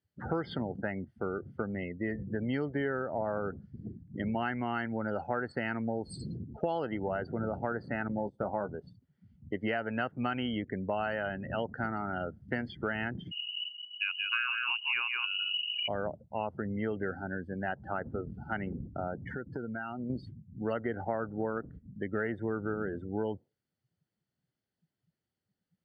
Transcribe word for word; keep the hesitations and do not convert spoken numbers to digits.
personal thing for, for me. The, the mule deer are, in my mind, one of the hardest animals, quality-wise, one of the hardest animals to harvest. If you have enough money, you can buy an elk hunt on a fenced ranch. Are offering mule deer hunters in that type of hunting. Uh, trip to the mountains, rugged, hard work. The Grays River is world